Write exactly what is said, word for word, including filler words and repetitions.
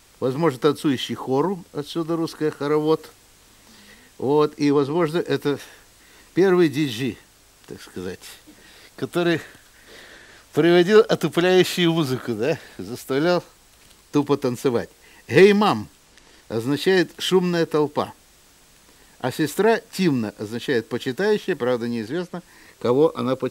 Возможно, танцующий хору, отсюда русское хоровод. Вот, и, возможно, это первый диджей, так сказать, который приводил отупляющую музыку, да, заставлял тупо танцевать. Геймам означает шумная толпа, а сестра Тимна означает почитающая, правда, неизвестно, кого она почитает.